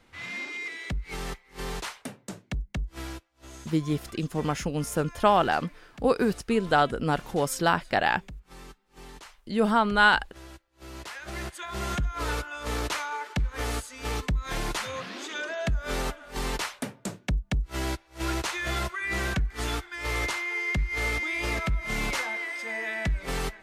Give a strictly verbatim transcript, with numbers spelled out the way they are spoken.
vid Giftinformationscentralen och utbildad narkosläkare. Johanna